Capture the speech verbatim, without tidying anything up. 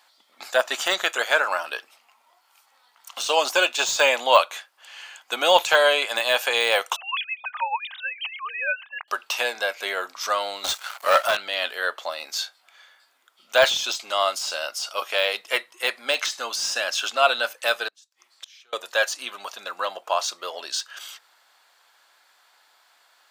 that they can't get their head around it. So instead of just saying, look, the military and the F A A are pretend that they are drones or unmanned airplanes. That's just nonsense, okay? It, it makes no sense. There's not enough evidence to show that that's even within the realm of possibilities.